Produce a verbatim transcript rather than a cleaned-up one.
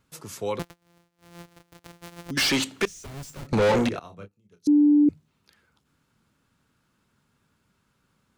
gefordert, Frühschicht bis morgen die Arbeit niederzuziehen.